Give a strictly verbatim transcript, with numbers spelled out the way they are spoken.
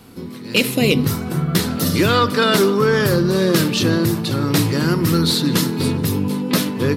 F M. Y'all gotta wear them Shantung gambler suits. They're